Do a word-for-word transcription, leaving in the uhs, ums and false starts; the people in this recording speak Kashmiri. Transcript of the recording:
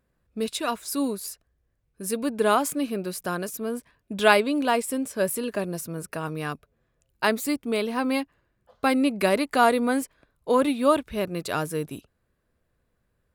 مےٚ چھ افسوس ز بہٕ دراس نہٕ ہنٛدستانس منٛز ڈرایونٛگ لایسنس حٲصل کرنس منٛز کامیاب۔ امہ سۭتۍ میلہ ہا مےٚ پنٛنہ گرٕ کارِ منٛز اورٕ یور پھیرنٕچ آزٲدی۔